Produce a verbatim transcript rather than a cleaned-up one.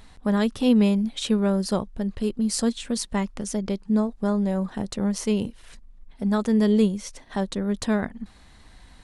When I came in, she rose up and paid me such respect as I did not well know how to receive, and not in the least how to return.